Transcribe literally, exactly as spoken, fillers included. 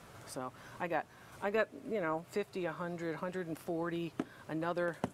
So I got, I got, you know, fifty, a hundred, a hundred forty, another